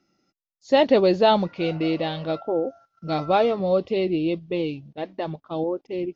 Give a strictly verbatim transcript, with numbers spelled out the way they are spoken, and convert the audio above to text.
Ssente bwe zaamukendeerangako ng'avaayo mu wooteri ey'ebbeeyi ng'adda mu kawooteri